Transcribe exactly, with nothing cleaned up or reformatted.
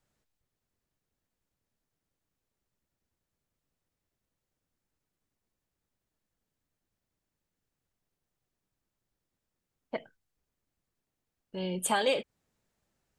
对，强烈